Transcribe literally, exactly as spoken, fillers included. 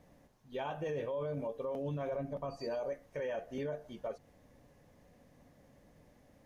Ya desde joven mostró una gran capacidad creativa y pasión.